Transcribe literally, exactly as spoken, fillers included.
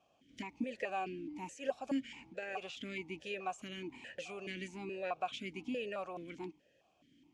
تکمیل کردن تحصیل خودم به رشته‌های دیگه مثلا ژورنالیسم و بخش‌های دیگه اینا رو آوردن.